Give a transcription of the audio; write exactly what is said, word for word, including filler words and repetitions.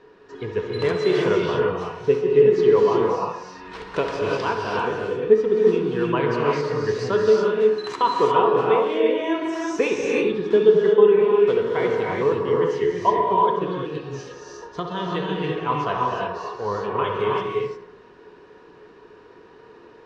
In the fancy show, take the kids to your life. Cut some slack out, place it between your lights and your Sunday, talk about fancy. You just end up your footing for the price of your favorite series. All for more tips. Sometimes you have to think outside the box, or in my case,